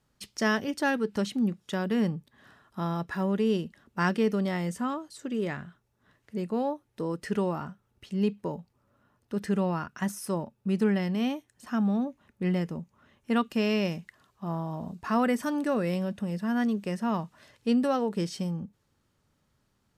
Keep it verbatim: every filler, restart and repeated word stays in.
십 장 일 절부터 십육 절은 어, 바울이 마게도냐에서 수리아, 그리고 또 드로아, 빌립보, 또 드로아, 아소, 미둘레네, 사모, 밀레도 이렇게 어, 바울의 선교 여행을 통해서 하나님께서 인도하고 계신